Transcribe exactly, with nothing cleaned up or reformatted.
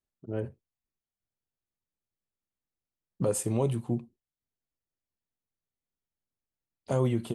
Ouais. Bah, c'est moi, du coup. Ah oui, ok.